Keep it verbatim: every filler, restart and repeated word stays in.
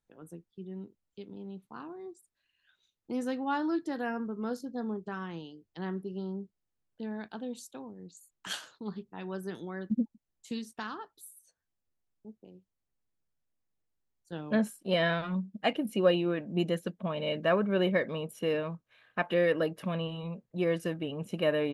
I was like, you didn't get me any flowers? And he's like, well, I looked at them, but most of them were dying. And I'm thinking, there are other stores. Like, I wasn't worth two stops. Okay. So that's, yeah, I can see why you would be disappointed. That would really hurt me too. After like twenty years of being together,